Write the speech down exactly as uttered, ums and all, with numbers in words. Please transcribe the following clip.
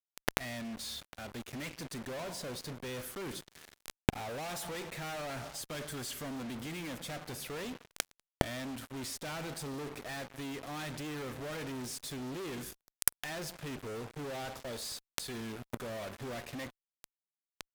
and uh, be connected to God so as to bear fruit. Uh, last week, Kara spoke to us from the beginning of chapter three, and we started to look at the idea of what it is to live as people who are close to God, who are connected